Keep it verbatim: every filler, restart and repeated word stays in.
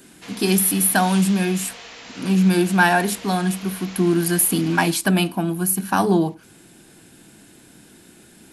que esses são os meus, os meus maiores planos para o futuro, assim, mas também, como você falou.